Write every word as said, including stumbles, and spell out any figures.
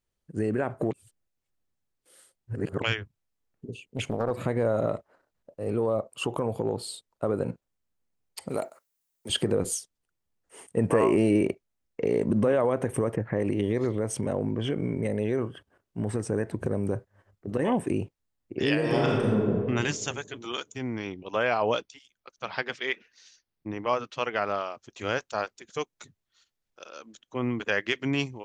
زي بيلعب كورة. الإكرام ايوه. مش مش مجرد حاجة اللي هو شكرا وخلاص أبدا. لا، مش كده بس. أنت اه. إيه, إيه بتضيع وقتك في الوقت الحالي غير الرسم أو مش يعني غير المسلسلات والكلام ده؟ بتضيعه اه. في إيه؟ إيه اللي أنت يعني ممكن تعمله؟ انا لسه فاكر دلوقتي اني بضيع وقتي اكتر حاجه في ايه، اني بقعد اتفرج على فيديوهات على التيك توك، آه، بتكون بتعجبني